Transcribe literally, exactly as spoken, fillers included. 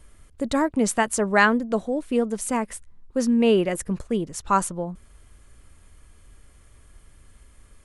The darkness that surrounded the whole field of sex was made as complete as possible.